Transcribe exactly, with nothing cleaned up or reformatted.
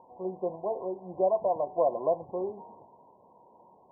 sleeping. What, you got up at like what, eleven thirty?